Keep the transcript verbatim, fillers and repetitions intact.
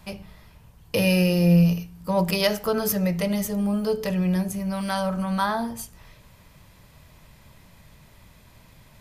eh, como que ellas cuando se meten en ese mundo terminan siendo un adorno más.